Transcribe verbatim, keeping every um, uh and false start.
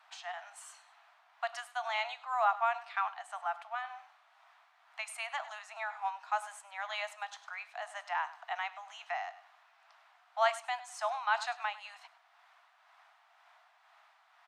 But does the land you grew up on count as a loved one? They say that losing your home causes nearly as much grief as a death, and I believe it. Well, I spent so much of my youth